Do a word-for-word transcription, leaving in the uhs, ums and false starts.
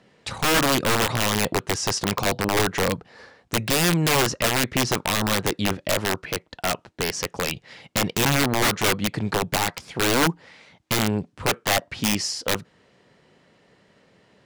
totally overhauling it with this system called the wardrobe. The game knows every piece of armor that you've ever picked up, basically. And in your wardrobe, you can go back through and put that piece of